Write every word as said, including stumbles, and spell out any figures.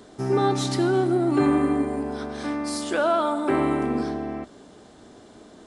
much too strong.